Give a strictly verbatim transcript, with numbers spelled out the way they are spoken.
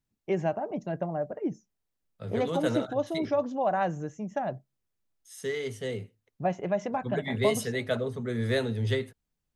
Exatamente, nós estamos lá para isso. Ele é como Luta, se não, fosse uns sim, jogos vorazes, assim, sabe? sei, sei. Vai, ser- vai ser bacana, cara. Quando, Sobrevivência ali, cada um sobrevivendo de um jeito.